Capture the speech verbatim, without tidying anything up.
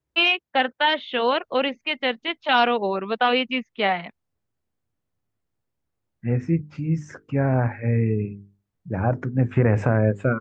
ये करता शोर और इसके चर्चे चारों ओर, बताओ ये चीज क्या है। ऐसी चीज क्या है? यार तुमने फिर ऐसा ऐसा